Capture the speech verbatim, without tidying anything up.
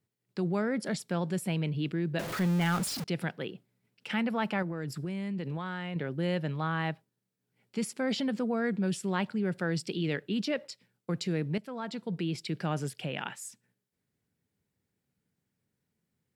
The words are spelled the same in Hebrew, but pronounced differently, kind of like our words wind and wind or live and live. This version of the word most likely refers to either Egypt or to a mythological beast who causes chaos.